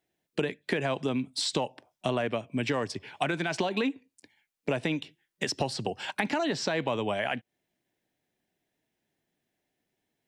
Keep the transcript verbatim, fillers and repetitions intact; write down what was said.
but it could help them stop a Labour majority. I don't think that's likely, but I think it's possible. And can I just say, by the way, I